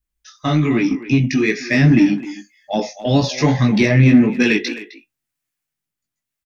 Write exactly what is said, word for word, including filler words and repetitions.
Hungary into a family of Austro-Hungarian nobility.